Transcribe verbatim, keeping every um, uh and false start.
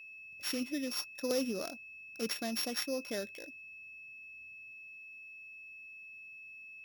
She introduced Caligula, a transsexual character.